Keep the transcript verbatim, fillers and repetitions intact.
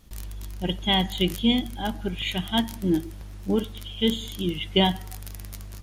Рҭаацәагьы ақәыршаҳаҭны, урҭ ԥҳәысс ижәга.